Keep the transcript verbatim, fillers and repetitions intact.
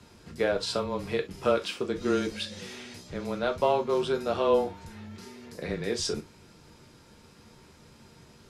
Got some of them hitting putts for the groups, and when that ball goes in the hole, and it's an